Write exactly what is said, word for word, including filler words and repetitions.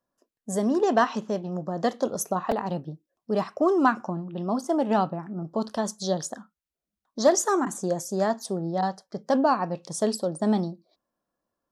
زميلة باحثة بمبادرة الإصلاح العربي، ورح كون معكم بالموسم الرابع من بودكاست جلسة. جلسة مع سياسيات سوريات بتتبع عبر تسلسل زمني